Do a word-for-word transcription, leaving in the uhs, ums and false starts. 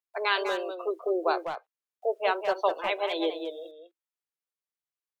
งานมึงคือกูแบบกูพยายามจะส่งให้ภายในเย็นนี้